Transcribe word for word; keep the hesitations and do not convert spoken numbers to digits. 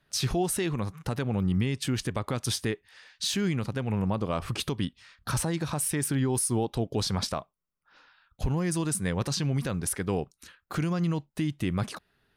地方政府の建物に命中して爆発して、周囲の建物の窓が吹き飛び、火災が発生する様子を投稿しました。この映像ですね、私も見たんですけど、車に乗っていて巻き込